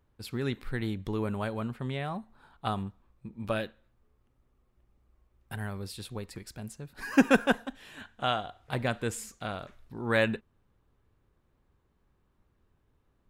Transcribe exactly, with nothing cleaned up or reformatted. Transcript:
this really pretty blue and white one from Yale. Um, but I don't know, it was just way too expensive. uh, I got this uh, red